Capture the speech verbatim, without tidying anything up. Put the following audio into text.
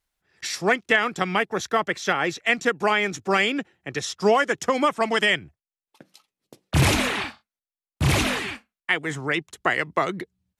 Shrink down to microscopic size, enter Brian's brain, and destroy the tumor from within. I was raped by a bug.